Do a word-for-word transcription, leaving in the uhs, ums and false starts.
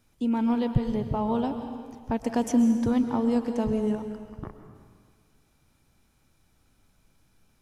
Imanol Epelde Pagolak partekatzen dituen audioak eta bideoak.